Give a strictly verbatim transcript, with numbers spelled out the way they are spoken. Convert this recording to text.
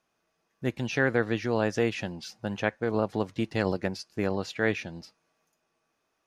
They can share their visualizations, then check their level of detail against the illustrations.